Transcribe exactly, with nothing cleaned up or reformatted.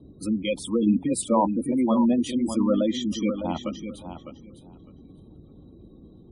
and gets really pissed off if anyone mentions the relationship happened.